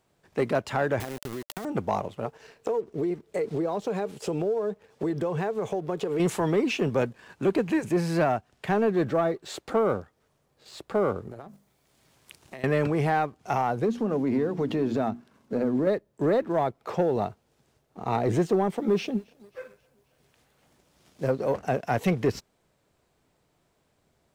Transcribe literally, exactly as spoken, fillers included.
They got tired of having to return the bottles. So we we also have some more. We don't have a whole bunch of information, but look at this. This is a Canada Dry Spur, Spur. And then we have uh, this one over here, which is uh, the Red Red Rock Cola. Uh, is this the one from Mission? Uh, I, I think this.